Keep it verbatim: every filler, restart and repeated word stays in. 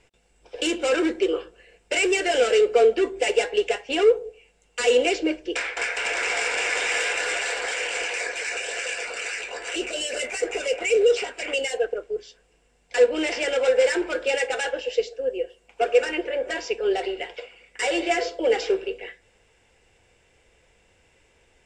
Y por último, premio de honor en conducta y aplicación a Inés Mezquita. Y con el reparto de premios ha terminado otro curso. Algunas ya no volverán porque han acabado sus estudios, porque van a enfrentarse con la vida. A ellas una súplica.